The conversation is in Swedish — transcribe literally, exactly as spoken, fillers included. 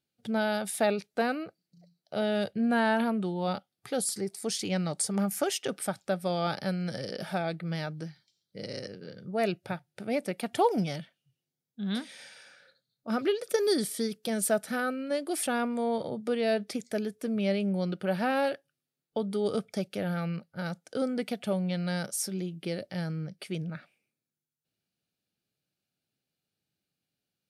öppna fälten eh, när han då plötsligt får se något som han först uppfattar var en eh, hög med eh, wellpapp, vad heter det, kartonger. Mm. Och han blir lite nyfiken så att han går fram och, och börjar titta lite mer ingående på det här. Och då upptäcker han att under kartongerna så ligger en kvinna.